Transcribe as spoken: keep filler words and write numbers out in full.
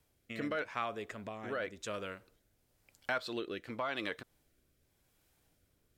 Combi- how they combine right. with each other. Absolutely. Combining a